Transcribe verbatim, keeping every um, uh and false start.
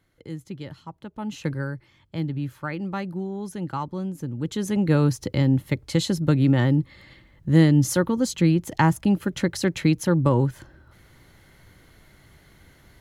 is to get hopped up on sugar and to be frightened by ghouls and goblins and witches and ghosts and fictitious boogeymen, then circle the streets asking for tricks or treats or both.